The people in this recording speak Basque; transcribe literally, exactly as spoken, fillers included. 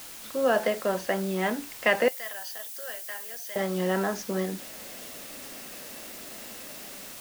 Gu bateko zainean, kateterra sartu eta bihotzeraino eraman zuen.